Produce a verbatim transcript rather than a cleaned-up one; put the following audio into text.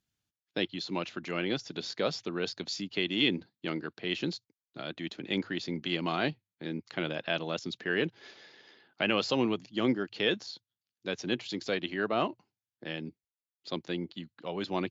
Thank you so much for joining us to discuss the risk of C K D in younger patients uh, due to an increasing B M I in kind of that adolescence period. I know as someone with younger kids, that's an interesting study to hear about and something you always want to